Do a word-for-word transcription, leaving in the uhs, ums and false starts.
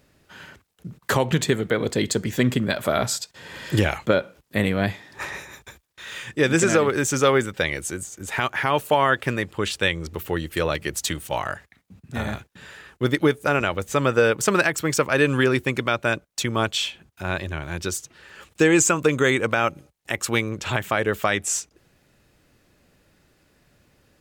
cognitive ability to be thinking that fast. Yeah. But anyway. Yeah, this is always, this is always the thing. It's it's, it's how, how far can they push things before you feel like it's too far? Yeah. Uh, with with I don't know, with some of the some of the X-Wing stuff, I didn't really think about that too much. Uh, you know, and I just there is something great about X-Wing TIE fighter fights.